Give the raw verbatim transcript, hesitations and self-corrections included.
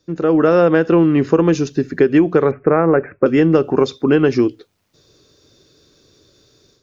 El centre haurà d'emetre un informe justificatiu que restarà en l'expedient del corresponent ajut.